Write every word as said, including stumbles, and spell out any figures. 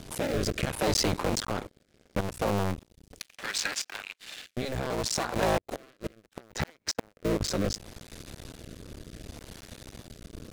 So it was a cafe sequence, quite a long process, and you know, I was sat there takes, and all of a sudden